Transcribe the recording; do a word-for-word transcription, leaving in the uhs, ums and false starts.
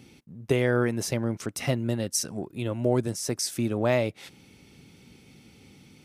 there in the same room for ten minutes, you know, more than six feet away.